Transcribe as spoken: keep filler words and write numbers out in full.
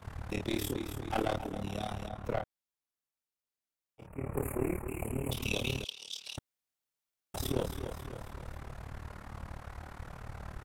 de peso a la comunidad trans. Esto fue con un hostigamiento.